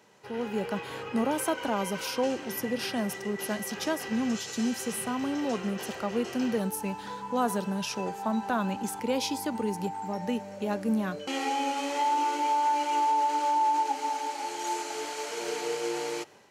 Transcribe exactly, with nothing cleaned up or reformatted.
века. Но раз от раза шоу усовершенствуется. Сейчас в нем учтены все самые модные цирковые тенденции. Лазерное шоу, фонтаны, искрящиеся брызги воды и огня.